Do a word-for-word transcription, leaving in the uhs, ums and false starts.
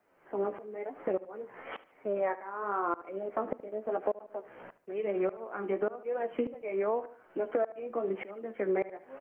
Son enfermeras, pero bueno, eh, acá en el campo tienen se la puedo pasar. Mire, yo ante todo quiero decirle que yo no estoy aquí en condición de enfermera.